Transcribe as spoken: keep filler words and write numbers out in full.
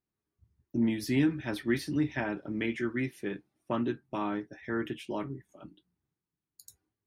The museum has recently had a major refit funded by the Heritage Lottery Fund.